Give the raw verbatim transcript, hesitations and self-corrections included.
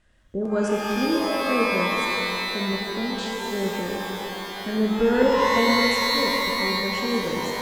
There was a deep fragrance from the French verdure, and the bird bent its head upon her shoulders.